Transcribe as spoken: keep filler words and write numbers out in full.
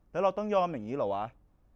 แล้วเราต้องยอมอย่างนี้เหรอวะ